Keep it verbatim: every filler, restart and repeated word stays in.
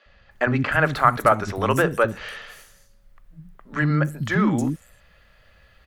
And we kind of talked about this a little bit, but rem- do